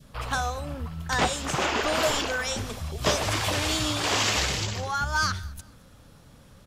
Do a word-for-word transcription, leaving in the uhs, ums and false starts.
Cone ice flavoring with cream. Voila!